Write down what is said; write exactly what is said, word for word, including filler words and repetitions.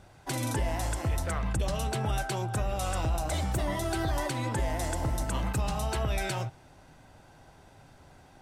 Yeah. Donne-moi ton corps, éteins la lumière, encore et encore.